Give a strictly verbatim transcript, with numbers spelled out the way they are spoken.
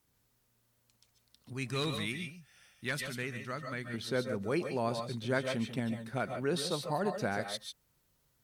Wegovy. Yesterday, the drug maker said the weight loss injection can cut risks of heart attacks